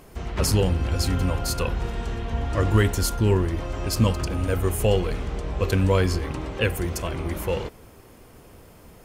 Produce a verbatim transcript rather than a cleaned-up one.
as long as you do not stop. Our greatest glory is not in never falling, but in rising every time we fall.